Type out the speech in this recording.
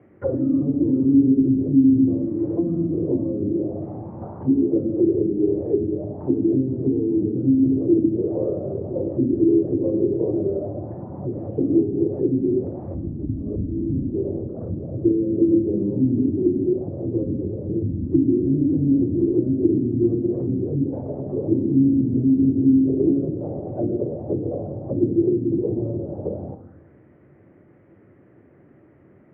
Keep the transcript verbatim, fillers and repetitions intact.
I'm also a little bit confused about the parts that are investigated. For example, the Venice Police Department has secrets about the fire on several occasions. They are doing their own review, but is there anything that would prevent the human rights commission looking at the Venice Police Department as a state department?